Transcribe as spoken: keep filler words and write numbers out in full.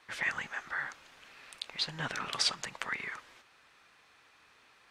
your family member. Here's another little something for you.